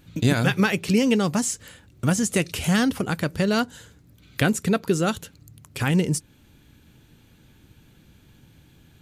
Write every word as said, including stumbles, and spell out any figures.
Ja. Mal, mal erklären genau, was, was ist der Kern von A Cappella? Ganz knapp gesagt, keine Instrumente.